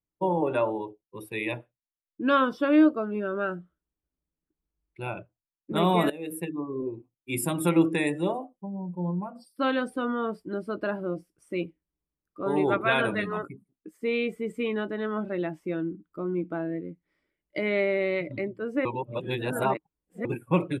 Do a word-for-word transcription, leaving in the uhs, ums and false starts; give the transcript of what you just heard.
sola o o seguías? No, yo vivo con mi mamá. Claro. Me No, quedé debe ser un ¿y son solo ustedes dos como como hermanos? Solo somos nosotras dos, sí. Con mi Uh, papá no claro, me tengo imagino. sí, sí, sí, no tenemos relación con mi padre. Eh, entonces, ya bueno, me